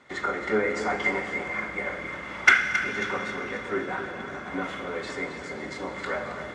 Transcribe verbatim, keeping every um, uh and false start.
Just got to do it. It's like anything, you know. You just got to sort of get through that. And that's one of those things. It's, it's not forever.